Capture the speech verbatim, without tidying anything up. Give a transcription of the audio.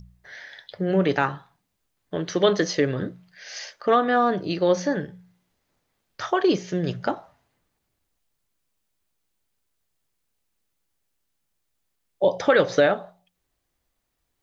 동물이다. 그럼 두 번째 질문. 그러면 이것은 털이 있습니까? 어, 털이 없어요?